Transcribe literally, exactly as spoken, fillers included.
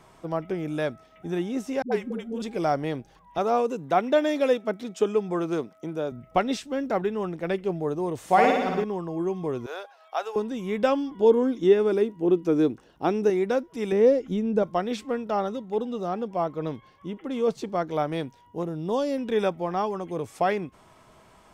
மட்டும் இல்லை, இதில் ஈஸியாக இப்படி புரிஞ்சிக்கலாமே. அதாவது தண்டனைகளை பற்றி சொல்லும் பொழுது இந்த பனிஷ்மெண்ட் அப்படின்னு ஒன்று கிடைக்கும் பொழுது, ஒரு ஃபைன் அப்படின்னு ஒன்று விழும் பொழுது அது வந்து இடம் பொருள் ஏவலை பொறுத்தது. அந்த இடத்திலே இந்த பனிஷ்மெண்ட் ஆனது பொருந்துதான்னு பார்க்கணும். இப்படி யோசிச்சு பார்க்கலாமே. ஒரு நோ என்ட்ரியில் போனால் உனக்கு ஒரு ஃபைன்